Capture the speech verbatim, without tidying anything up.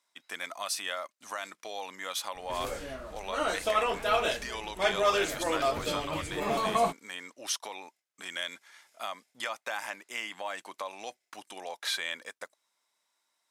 poliittinen asia. Rand Paul myös haluaa olla no, ehkä ideologialla, voi sanoa, niin, niin, niin uskollinen. Um, ja tähän ei vaikuta lopputulokseen, että